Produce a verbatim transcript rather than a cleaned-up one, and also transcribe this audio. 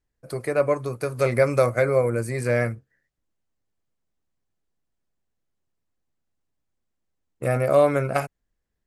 وكده برضو بتفضل جامدة وحلوة ولذيذة يعني. يعني اه من